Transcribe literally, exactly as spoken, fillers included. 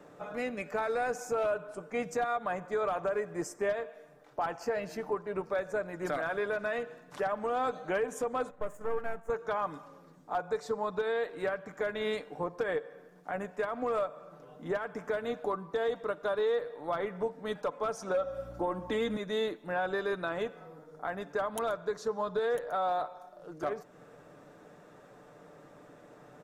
बातमी निकालास चुकीच्या माहितीवर आधारित दिसते. पाचशे ऐंशी कोटी रुपयाचा निधी मिळालेला नाही, त्यामुळे गैरसमज पसरवण्याचं काम अध्यक्ष महोदय या ठिकाणी होतंय आणि त्यामुळे या ठिकाणी कोणत्याही प्रकारे व्हाईट बुक मी तपासलं, कोणतीही निधी मिळालेले नाहीत आणि त्यामुळे अध्यक्ष महोदय